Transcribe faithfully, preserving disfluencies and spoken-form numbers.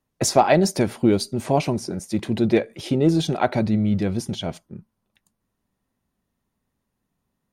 Es war eines der frühesten Forschungsinstitute der Chinesischen Akademie der Wissenschaften.